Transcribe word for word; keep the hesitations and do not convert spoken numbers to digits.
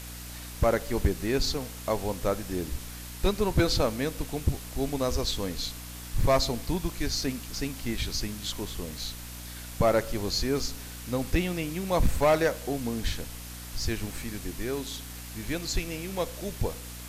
para que obedeçam à vontade dele, tanto no pensamento como, como nas ações. Façam tudo que sem, sem queixas, sem discussões, para que vocês não tenham nenhuma falha ou mancha. Sejam um filho de Deus, vivendo sem nenhuma culpa